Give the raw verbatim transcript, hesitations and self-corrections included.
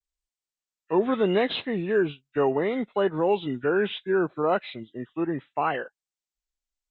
Over the next few years, Gawain played roles in various theatre productions, including Fire!